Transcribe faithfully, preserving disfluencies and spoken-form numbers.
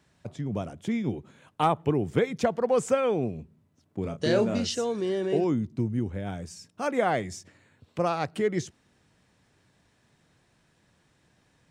Baratinho, baratinho. Aproveite a promoção. Por apenas até o bichão mesmo, hein? oito mil reais. Aliás, para aqueles